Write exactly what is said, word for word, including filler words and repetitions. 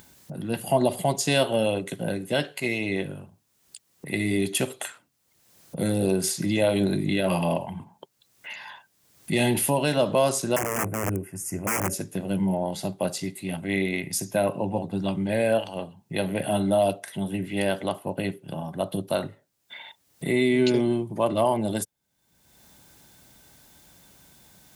Les fron- la frontière euh, gre- grecque et, euh, et turque. Euh, il y a, il y a, il y a une forêt là-bas, c'est là où il y avait le festival, c'était vraiment sympathique. Il y avait, c'était au bord de la mer, euh, il y avait un lac, une rivière, la forêt, la, la totale. Et Ok. euh, voilà, on est resté